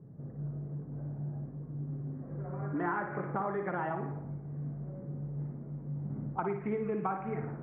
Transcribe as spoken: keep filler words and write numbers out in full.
मैं आज प्रस्ताव लेकर आया हूं, अभी तीन दिन बाकी है।